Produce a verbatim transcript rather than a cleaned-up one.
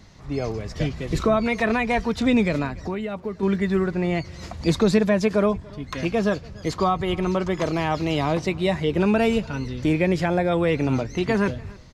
दिया हुआ है इसका। ठीक है, इसको आपने करना क्या है, कुछ भी नहीं करना, कोई आपको टूल की ज़रूरत नहीं है, इसको सिर्फ ऐसे करो। ठीक है, ठीक है सर। इसको आप एक नंबर पे करना है, आपने यहाँ से किया, एक नंबर है ये, हाँ जी, तीर का निशान लगा हुआ है, एक नंबर। ठीक है सर।